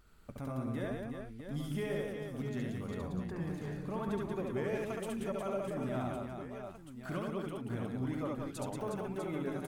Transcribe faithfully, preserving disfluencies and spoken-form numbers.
나타나는 게 이게 문제인 거죠. 그럼 이제 우리가 왜 탈출기가 빨라지느냐 그런 걸 좀 돼요. 우리가 어떤 행정에 의해서